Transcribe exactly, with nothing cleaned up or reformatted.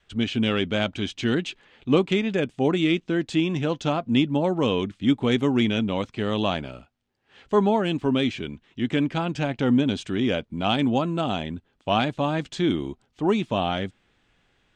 Missionary Baptist Church, located at forty-eight thirteen Hilltop Needmore Road, Fuquay-Varina, North Carolina. For more information, you can contact our ministry at nine one nine, five five two, three five